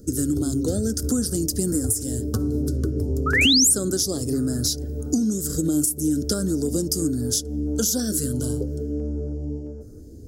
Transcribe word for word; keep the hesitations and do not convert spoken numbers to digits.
Vida numa Angola depois da independência. Comissão das Lágrimas, um novo romance de António Lobo Antunes, já à venda.